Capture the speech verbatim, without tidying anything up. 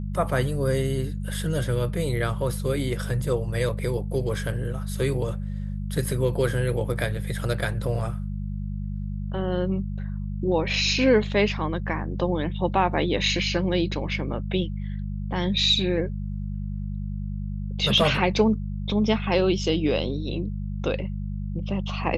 爸爸因为生了什么病，然后所以很久没有给我过过生日了，所以我这次给我过生日，我会感觉非常的感动啊。嗯，我是非常的感动，然后爸爸也是生了一种什么病，但是就是那爸爸还中中间还有一些原因，对，你再猜